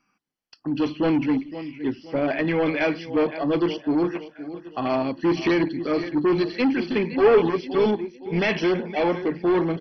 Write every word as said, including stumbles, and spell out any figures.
I'm just wondering if uh, anyone else got another score. Uh, please share it with us, because it's interesting always to measure our performance